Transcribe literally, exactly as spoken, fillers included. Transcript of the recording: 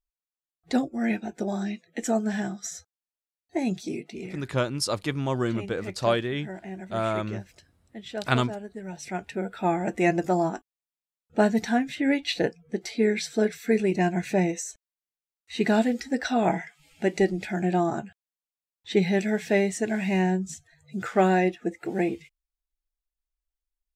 Don't worry about the wine. It's on the house. Thank you, dear. In the curtains, I've given my room Jane a bit of a tidy. Her anniversary um, gift and shuffled and out of the restaurant to her car at the end of the lot. By the time she reached it, the tears flowed freely down her face. She got into the car, but didn't turn it on. She hid her face in her hands and cried with great